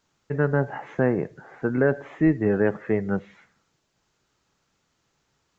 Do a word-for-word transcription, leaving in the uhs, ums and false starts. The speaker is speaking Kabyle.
Wrida n At Qasi Muḥ tella tessidir iɣef-nnes.